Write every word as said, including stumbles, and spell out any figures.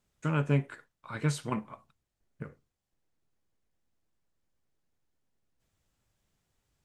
trying to think. I guess one.